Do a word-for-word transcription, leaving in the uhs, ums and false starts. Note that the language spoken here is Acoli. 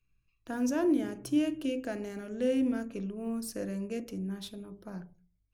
Tanzania tye ki ka neno lee ma kilwongo Serengeti National Park